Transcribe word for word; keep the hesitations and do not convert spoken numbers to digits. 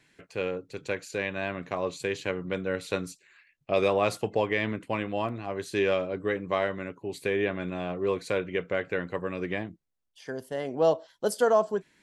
to, to Texas A and M and College Station. Haven't been there since uh, the last football game in twenty-one. Obviously, a, a great environment, a cool stadium, and uh, real excited to get back there and cover another game. Sure thing. Well, let's start off with